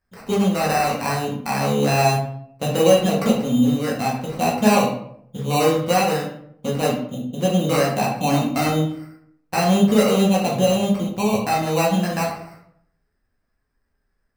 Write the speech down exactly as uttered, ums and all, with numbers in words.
Given that I, I, I, uh, that there was no cooking, we were at the chateau. His lawyer's brother was like living there at that point, and I mean, it was like a billion people, and there wasn't enough